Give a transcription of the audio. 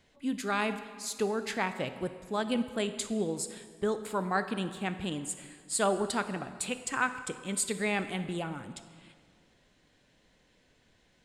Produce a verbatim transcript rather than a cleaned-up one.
You drive store traffic with plug-and-play tools built for marketing campaigns. So we're talking about TikTok to Instagram and beyond.